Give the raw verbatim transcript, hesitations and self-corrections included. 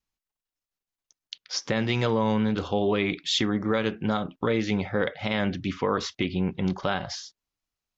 Standing alone in the hallway, she regretted not raising her hand before speaking in class.